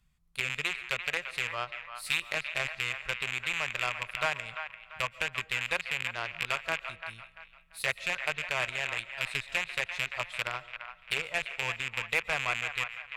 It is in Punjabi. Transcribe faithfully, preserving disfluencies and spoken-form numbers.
ਕੇਂਦਰੀ ਸਕੱਤਰੇਤ ਸੇਵਾ ਸੀ ਐਸ ਐਸ ਦੇ ਪ੍ਰਤੀਨਿਧੀ ਮੰਡਲਾਂ ਵਫਦਾਂ ਨੇ ਡਾਕਟਰ ਜਤਿੰਦਰ ਸਿੰਘ ਨਾਲ ਮੁਲਾਕਾਤ ਕੀਤੀ। ਸੈਕਸ਼ਨ ਅਧਿਕਾਰੀਆਂ ਲਈ ਅਸਿਸਟੈਂਟ ਸੈਕਸ਼ਨ ਅਫਸਰਾਂ ਏ ਐਸ ਓ ਦੀ ਵੱਡੇ ਪੈਮਾਨੇ ਤੇ